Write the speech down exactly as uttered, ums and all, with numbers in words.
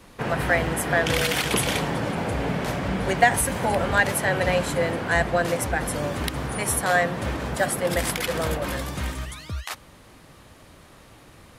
My friends, family, with that support and my determination, I have won this battle. This time, Justin messed with the wrong woman.